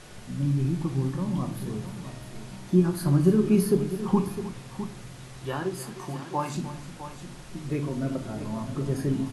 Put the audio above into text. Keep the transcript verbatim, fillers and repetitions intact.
मैं यही तो बोल रहा हूँ आपसे कि आप समझ रहे हो कि इससे फूड यार इससे फूड पॉइजन। देखो मैं बता रहा हूँ आपको, जैसे